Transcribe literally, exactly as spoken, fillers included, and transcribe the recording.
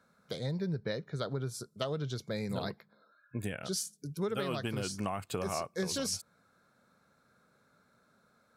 the end in the bed, because that would have that would have just been no. like, yeah, just it would have been like been this, a knife to the it's, heart. It's just.